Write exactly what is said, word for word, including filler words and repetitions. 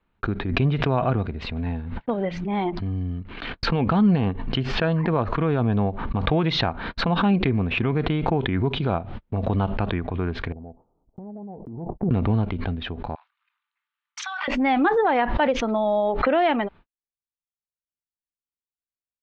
くという現実はあるわけですよね。そうですね。うん、その元年、実際では黒い雨の、まあ、当事者、その範囲というものを広げていこうという動きが行ったということですけれども、その後の動きというのはどうなっていったんでしょうか。そうですね。まずはやっぱりその黒い雨の